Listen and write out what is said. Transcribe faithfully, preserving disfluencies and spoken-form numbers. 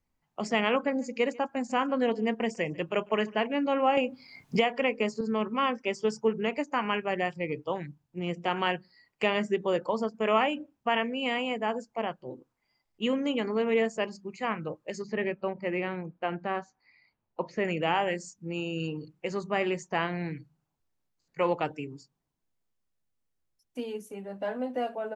O sea, en algo que él ni siquiera está pensando ni lo tiene presente, pero por estar viéndolo ahí, ya cree que eso es normal, que eso es cool. No es que está mal bailar reggaetón, ni está mal que hagan ese tipo de cosas, pero hay, para mí hay edades para todo. Y un niño no debería estar escuchando esos reggaetón que digan tantas obscenidades, ni esos bailes tan provocativos. Sí, sí, totalmente de acuerdo